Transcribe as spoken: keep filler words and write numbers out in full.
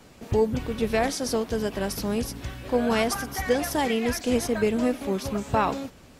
público diversas outras atrações, como estas dos dançarinos que receberam reforço no palco.